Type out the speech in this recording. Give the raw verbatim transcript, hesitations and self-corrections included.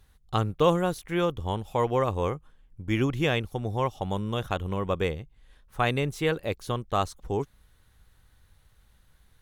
আন্তঃৰাষ্ট্ৰীয় ধন সৰবৰাহৰ বিৰোধী আইনসমূহৰ সমন্বয় সাধনৰ বাবে ফাইনেন্সিয়েল একচন টাস্ক ফ'ৰ্চ